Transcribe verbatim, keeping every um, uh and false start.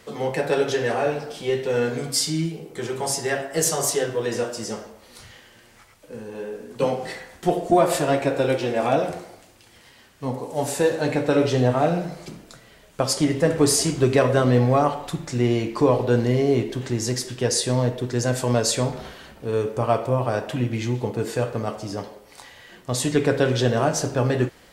Mon catalogue général, qui est un outil que je considère essentiel pour les artisans. Euh, donc, pourquoi faire un catalogue général? Donc, on fait un catalogue général parce qu'il est impossible de garder en mémoire toutes les coordonnées et toutes les explications et toutes les informations euh, par rapport à tous les bijoux qu'on peut faire comme artisan. Ensuite, le catalogue général, ça permet de